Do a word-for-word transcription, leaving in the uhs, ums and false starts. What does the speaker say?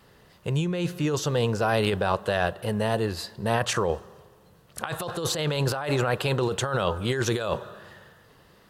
And you may feel some anxiety about that, and that is natural. I felt those same anxieties when I came to LeTourneau years ago.